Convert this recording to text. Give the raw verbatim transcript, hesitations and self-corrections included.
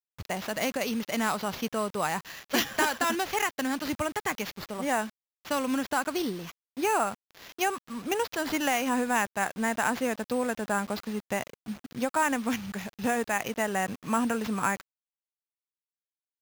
että eikö ihmiset enää osaa sitoutua. Ja tämä on myös herättänyt ihan tosi paljon tätä keskustelua. Joo. Se on ollut minusta aika villiä. Joo. Joo, minusta on silleen ihan hyvä, että näitä asioita tuuletetaan, koska sitten jokainen voi löytää itselleen mahdollisimman aika